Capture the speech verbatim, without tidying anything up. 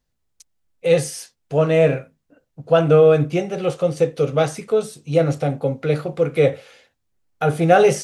Es poner, cuando entiendes los conceptos básicos, ya no es tan complejo porque al final es